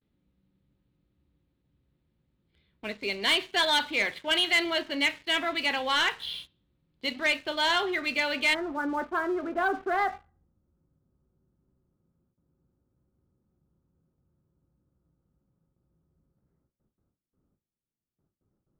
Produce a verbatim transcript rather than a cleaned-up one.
I want to see a nice sell-off here. twenty then was the next number we got to watch. Did break the low. Here we go again. One more time. Here we go. Trip.